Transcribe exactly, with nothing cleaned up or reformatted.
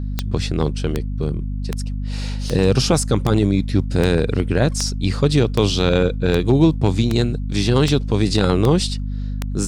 bo się nauczyłem, jak byłem dzieckiem. Ruszyła z kampanią YouTube Regrets i chodzi o to, że Google powinien wziąć odpowiedzialność